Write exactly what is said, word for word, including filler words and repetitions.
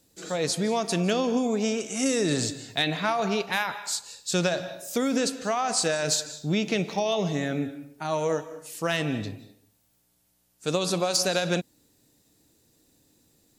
Christ. We want to know who He is and how He acts, so that through this process we can call Him our friend. For those of us that have been